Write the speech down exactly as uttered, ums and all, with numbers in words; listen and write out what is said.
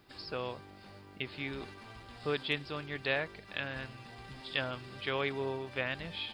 So if you put Jinzo in your deck, and um, Joey will vanish,